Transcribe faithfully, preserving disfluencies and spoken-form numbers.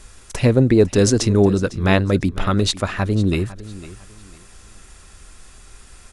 heaven be a desert in order that man may be punished for having lived?